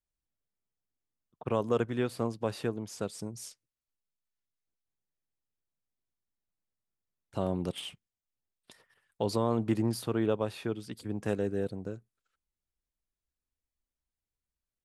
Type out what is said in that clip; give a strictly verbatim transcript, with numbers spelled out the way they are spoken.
Kuralları biliyorsanız başlayalım isterseniz. Tamamdır. O zaman birinci soruyla başlıyoruz iki bin T L değerinde.